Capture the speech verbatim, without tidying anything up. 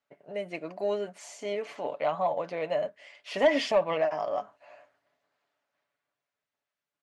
那几个姑子欺负，然后我就有点实在是受不了了。